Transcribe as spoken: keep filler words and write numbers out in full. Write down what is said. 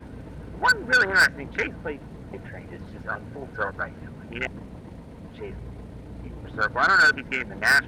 One really interesting chase play train is just on full tilt right now. You know, chase circle. I don't know if he's getting the national.